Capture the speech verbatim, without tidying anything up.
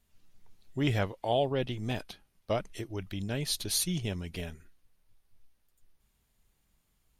We have already met, but it would be nice to see him again.